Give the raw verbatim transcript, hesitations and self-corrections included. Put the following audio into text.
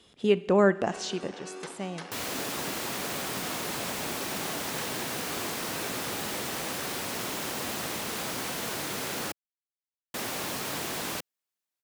He adored Bathsheba just the same.